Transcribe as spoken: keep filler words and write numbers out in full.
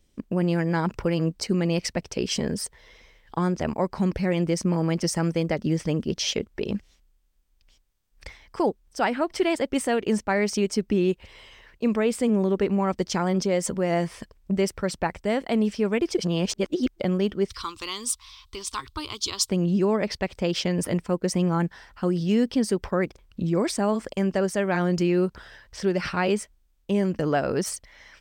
when you're not putting too many expectations on them or comparing this moment to something that you think it should be. Cool. So I hope today's episode inspires you to be embracing a little bit more of the challenges with this perspective. And if you're ready to get deep and lead with confidence, then start by adjusting your expectations and focusing on how you can support yourself and those around you through the highs and the lows.